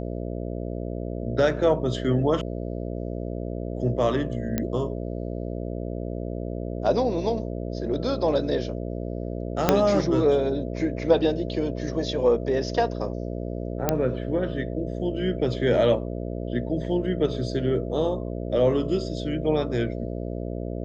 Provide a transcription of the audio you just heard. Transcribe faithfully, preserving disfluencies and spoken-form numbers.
D'accord, parce que moi, je... qu'on parlait du un. Ah non, non, non, c'est le deux dans la neige. Ah, tu, joues, bah, euh, tu, tu m'as bien dit que tu jouais sur euh, P S quatre. Ah bah tu vois, j'ai confondu parce que... Alors, j'ai confondu parce que c'est le un. Alors le deux, c'est celui dans la neige.